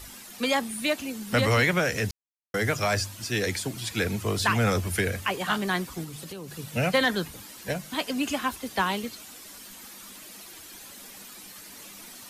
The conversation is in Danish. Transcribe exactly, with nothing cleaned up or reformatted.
Men jeg er virkelig, virkelig... Man behøver ikke at være... ikke at rejse til eksotiske lande for at sige, man er på ferie. Nej, jeg har min egen pool, så det er okay. Ja. Den er blevet på. Ja. Jeg har virkelig haft det dejligt.